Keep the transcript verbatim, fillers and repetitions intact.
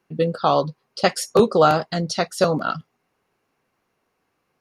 been called Texokla and Texoma.